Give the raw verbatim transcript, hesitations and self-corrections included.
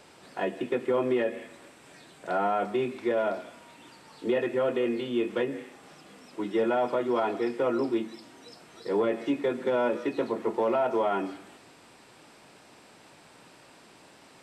ay ci question miet big miet pyo den di yek bañ ku jela fa juan ke to lugi e wa ci ka site protocolat wan